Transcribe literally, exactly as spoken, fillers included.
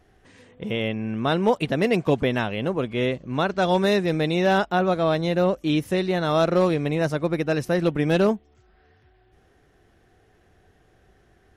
en Malmö y también en Copenhague, ¿no? Porque Marta Gómez, bienvenida, Alba Cabañero y Celia Navarro, bienvenidas a COPE. ¿Qué tal estáis? Lo primero.